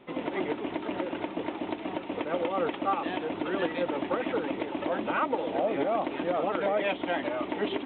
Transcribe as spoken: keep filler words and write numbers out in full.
That water stops. It really is, the pressure is phenomenal. Oh, yeah. Yeah. Water gas tank.